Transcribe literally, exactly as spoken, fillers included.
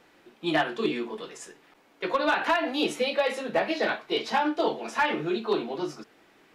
になるということです。で、これは単に正解するだけじゃなくて、ちゃんとこの債務不履行に基づく